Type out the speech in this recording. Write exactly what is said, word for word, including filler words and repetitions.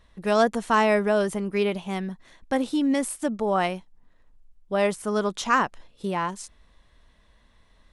The girl at the fire rose and greeted him, but he missed the boy. "Where's the little chap?" he asked.